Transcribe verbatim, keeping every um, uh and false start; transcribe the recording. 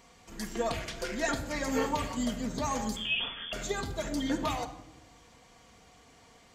Я стоял на лодке и держал, чем-то уебал.